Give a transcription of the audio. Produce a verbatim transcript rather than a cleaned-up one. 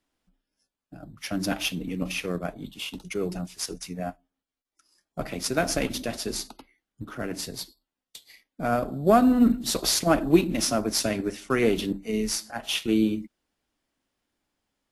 um, transaction that you're not sure about, you just use the drill down facility there. Okay, so that's aged debtors and creditors. Uh, one sort of slight weakness, I would say, with free agent is actually